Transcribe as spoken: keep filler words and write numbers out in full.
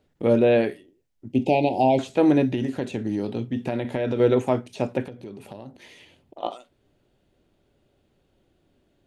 Böyle bir tane ağaçta mı ne delik açabiliyordu. Bir tane kayada böyle ufak bir çatlak atıyordu falan. A-